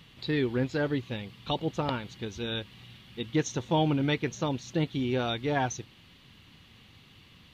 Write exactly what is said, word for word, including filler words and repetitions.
Two, rinse everything a couple times, because uh, it gets to foaming and making some stinky uh, gas.